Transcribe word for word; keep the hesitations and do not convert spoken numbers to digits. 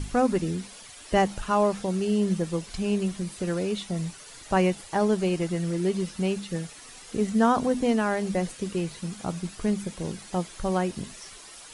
Probity, that powerful means of obtaining consideration by its elevated and religious nature, is not within our investigation of the principles of politeness.